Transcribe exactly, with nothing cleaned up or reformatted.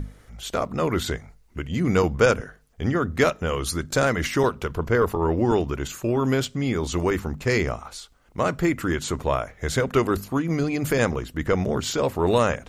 Stop noticing, but you know better. And your gut knows that time is short to prepare for a world that is four missed meals away from chaos. My Patriot Supply has helped over three million families become more self-reliant